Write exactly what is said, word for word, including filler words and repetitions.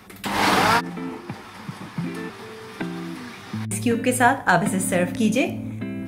इस क्यूब के साथ आप इसे सर्व कीजिए।